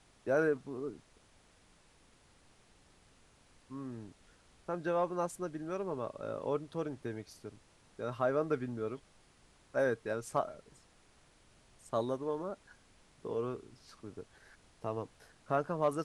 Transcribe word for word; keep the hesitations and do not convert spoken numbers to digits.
Yani bu hmm, tam cevabını aslında bilmiyorum ama e, ornitorenk demek istiyorum. Yani hayvan da bilmiyorum. Evet yani sa- salladım ama doğru çıktı. Tamam. Kankam hazır